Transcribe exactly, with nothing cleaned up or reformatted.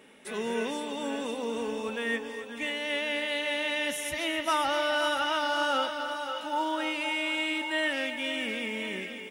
रसूल के सिवा